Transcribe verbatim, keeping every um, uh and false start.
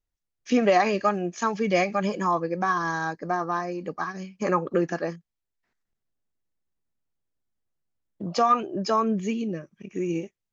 Phim đấy anh ấy còn Xong phim đấy anh còn hẹn hò với cái bà cái bà vai độc ác ấy, hẹn hò đời thật ấy. John John Jean à hay cái gì ấy.